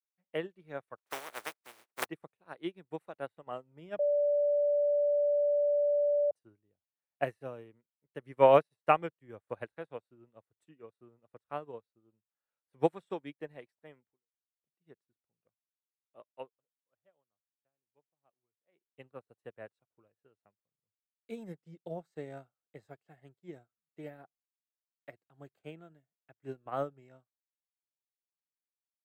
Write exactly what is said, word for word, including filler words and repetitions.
alle de her faktorer er vigtige, men det forklarer ikke, hvorfor der er så meget mere tidligere. Altså, øh, da vi var også stammedyr for halvtreds år siden, og for ti år siden, og for tredive år siden. Så hvorfor så vi ikke den her ekstreme de her tidspunkter? Og, og, og herunder, hvorfor har U S A ændret sig til at være et så polariseret samfund? En af de årsager, altså klar han giver, det er, at amerikanerne er blevet meget mere